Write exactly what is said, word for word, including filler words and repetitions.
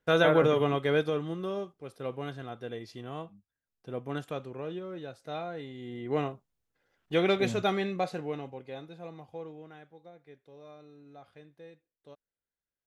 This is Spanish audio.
estás de Claro, acuerdo con lo que ve todo el mundo, pues te lo pones en la tele y si no, te lo pones tú a tu rollo y ya está. Y bueno, yo creo que eso sí, también va a ser bueno porque antes a lo mejor hubo una época que toda la gente... toda